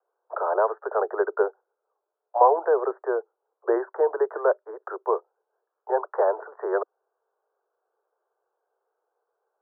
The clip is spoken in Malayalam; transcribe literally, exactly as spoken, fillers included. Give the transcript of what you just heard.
കാലാവസ്ഥ കണക്കിലെടുത്ത് മൗണ്ട് എവറസ്റ്റ് ബേസ് ക്യാമ്പിലേക്കുള്ള ഈ ട്രിപ്പ് ഞാൻ ക്യാൻസൽ ചെയ്യണം.